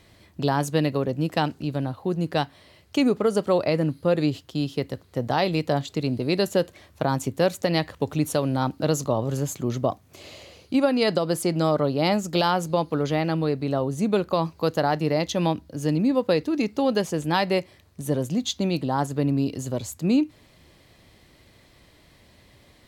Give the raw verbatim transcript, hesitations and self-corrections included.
glasbenega urednika Ivana Hudnika, ki je bil pravzaprav eden prvih, ki jih je tedaj leta štiriindevetdeset Franci Trstenjak poklical na razgovor za službo. Ivan je dobesedno rojen z glasbo, položena mu je bila v zibelko, kot radi rečemo. Zanimivo pa je tudi to, da se znajde z različnimi glasbenimi zvrstmi.